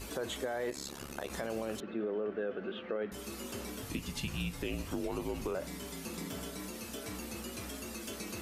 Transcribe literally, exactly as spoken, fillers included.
Touch guys, I kind of wanted to do a little bit of a destroyed H T E thing for one of them, but